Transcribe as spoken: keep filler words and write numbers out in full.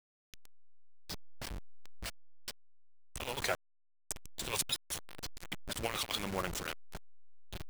Okay. It's one o'clock in the morning for him.